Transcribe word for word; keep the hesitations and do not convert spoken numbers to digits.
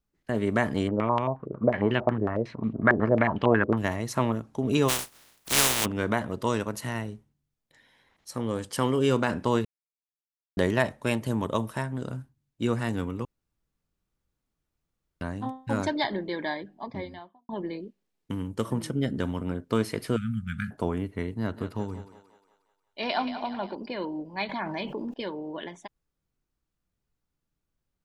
Tại vì bạn ấy nó bạn ấy là con gái, bạn ấy là bạn tôi là con gái, xong rồi cũng yêu yêu một người bạn của tôi là con trai. Xong rồi trong lúc yêu bạn tôi đấy lại quen thêm một ông khác nữa, yêu hai người một lúc. Đấy. Không Rồi. chấp nhận được điều đấy, ông Ừ. thấy nó không hợp lý. Ừ, tôi không chấp nhận được một người tôi sẽ chơi với một người bạn tối như thế nên là tôi thôi. Ê, ông ông là cũng kiểu ngay thẳng ấy, cũng kiểu gọi là